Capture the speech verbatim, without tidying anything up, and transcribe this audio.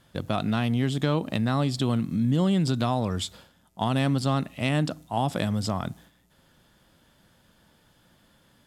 about nine years ago, and now he's doing millions of dollars on Amazon and off Amazon.